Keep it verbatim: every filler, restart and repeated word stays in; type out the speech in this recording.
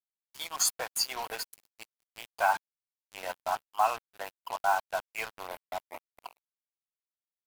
Kiu specio estis difinita kiel la malplej konata birdoj en la mondo?